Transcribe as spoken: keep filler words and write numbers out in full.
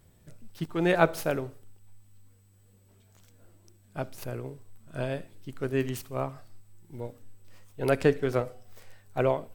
Qui connaît Absalom? Absalom, ouais. Qui connaît l'histoire? Bon, il y en a quelques-uns. Alors,